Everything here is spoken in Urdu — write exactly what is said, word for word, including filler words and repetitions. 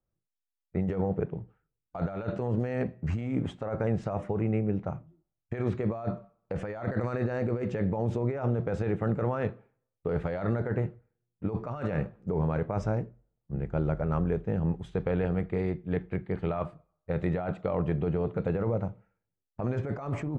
ان جگہوں پہ تو عدالتوں میں بھی اس طرح کا انصاف فوری نہیں ملتا. پھر اس کے بعد ایف آئی آر کٹوانے جائیں کہ بھائی چیک باؤنس ہو گیا، ہم نے پیسے ریفنڈ کروائیں، تو ایف آئی آر نہ کٹے. لوگ کہاں جائیں؟ لوگ ہمارے پاس آئے، ہم نے کہا اللہ کا نام لیتے ہیں. ہم اس سے پہلے ہمیں کہ الیکٹرک کے خلاف احتجاج کا اور جد و جہد کا تجربہ تھا، ہم نے اس پہ کام شروع